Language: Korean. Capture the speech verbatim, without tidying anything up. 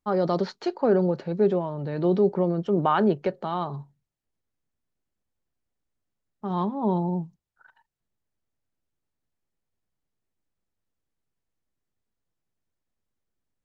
아, 야, 나도 스티커 이런 거 되게 좋아하는데. 너도 그러면 좀 많이 있겠다. 아,